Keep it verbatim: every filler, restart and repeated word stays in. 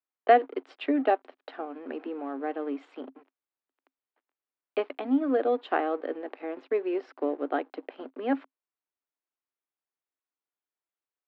that its true depth of tone may be more readily seen. If any little child in the Parents Review School would like to paint me a